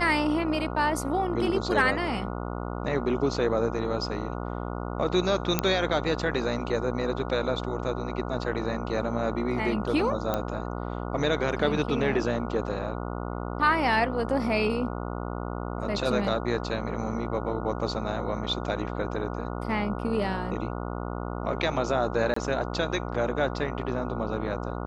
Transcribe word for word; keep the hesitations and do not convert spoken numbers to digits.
आए हैं मेरे पास वो उनके लिए बिल्कुल सही बात पुराना है। है। नहीं बिल्कुल सही बात है, तेरी बात सही है। और तू ना तूने तो यार काफी अच्छा डिजाइन किया था, मेरा जो पहला स्टोर था तूने कितना अच्छा डिजाइन किया ना, मैं अभी भी देखता थैंक हूँ तो यू। मजा आता है। और मेरा घर का भी तो थैंक यू तूने यार। डिजाइन किया था यार। हाँ यार वो तो है ही। अच्छा सच था, में। काफी अच्छा है, मेरे मम्मी पापा को बहुत पसंद आया, वो हमेशा तारीफ करते रहते हैं थैंक यू यार। मेरी। और क्या मजा आता है यार ऐसे, अच्छा देख घर का अच्छा इंटीरियर डिजाइन तो मजा भी आता है।